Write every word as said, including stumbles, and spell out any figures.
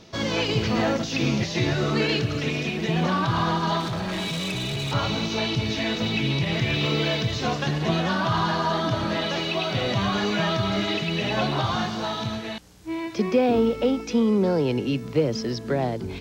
Today, eighteen million eat this as bread.